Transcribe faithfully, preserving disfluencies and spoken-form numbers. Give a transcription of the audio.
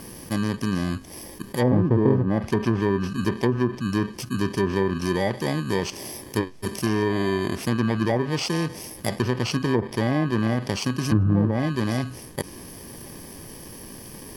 na minha opinião. É um jogo, né? Porque o tesouro, depois do, do, do tesouro direto, é um gosto. Porque o fundo imobiliário, você, a pessoa está sempre locando, né? Está sempre ignorando, né?